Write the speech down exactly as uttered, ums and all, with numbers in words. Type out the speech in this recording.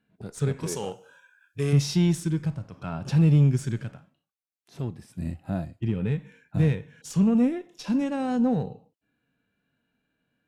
それこそ霊視する方とかチャネリングする方そうですね、はい、いるよね、はい、でそのねチャネラーの